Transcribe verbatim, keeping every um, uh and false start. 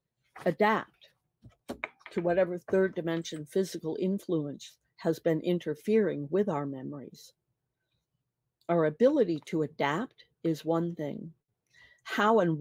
adapt to whatever third dimension physical influence has been interfering with our memories. Our ability to adapt is one thing. How and